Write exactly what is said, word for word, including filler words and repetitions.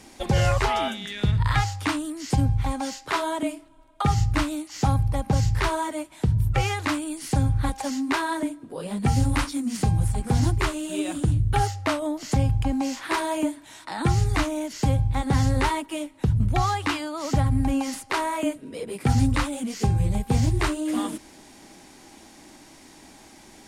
I came to have a party, open off the Bacardi, feeling so hot tamale. Boy, I know you're watching me, so what's it gonna be? Yeah. Bubble taking me higher, I'm lifted and I like it. Boy, you got me inspired. Baby, come and get it if you really feeling me. Come.